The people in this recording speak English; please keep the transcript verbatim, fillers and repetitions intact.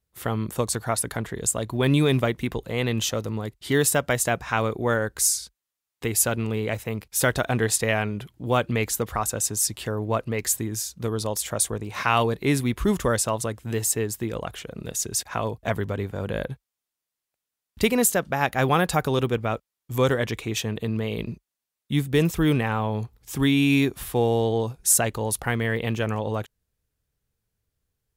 from folks across the country is like when you invite people in and show them like, here's step by step how it works, they suddenly, I think, start to understand what makes the processes secure, what makes these the results trustworthy, how it is we prove to ourselves like this is the election, this is how everybody voted. Taking a step back, I want to talk a little bit about voter education in Maine. You've been through now three full cycles, primary and general election.